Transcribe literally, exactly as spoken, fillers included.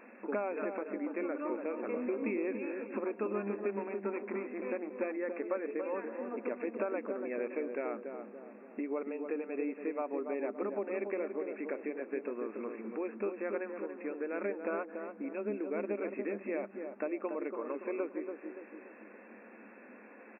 Ojalá se faciliten las cosas a los ceutíes, sobre todo en este momento de crisis sanitaria que padecemos y que afecta a la economía de Ceuta. Igualmente, el M D I se va a volver a proponer que las bonificaciones de todos los impuestos se hagan en función de la renta y no del lugar de residencia, tal y como reconocen los